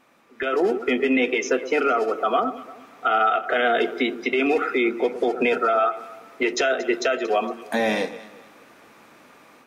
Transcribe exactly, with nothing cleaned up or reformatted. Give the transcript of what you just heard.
Garuu Finfinnee keessatti raawwatama akka itti deemuuf qophoofneerra jechaa jechaa jiru amma.